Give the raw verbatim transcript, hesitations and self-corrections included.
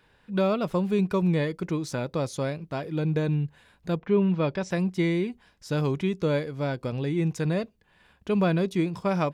Đó là phóng viên công nghệ của trụ sở tòa soạn tại London, tập trung vào các sáng chế, sở hữu trí tuệ và quản lý Internet. Trong bài nói chuyện khoa học